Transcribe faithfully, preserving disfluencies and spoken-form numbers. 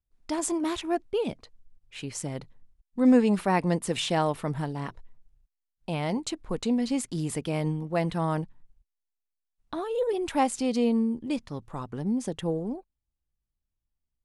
"Doesn't matter a bit," she said, removing fragments of shell from her lap. And, to put him at his ease again, went on, "Are you interested in little problems at all?"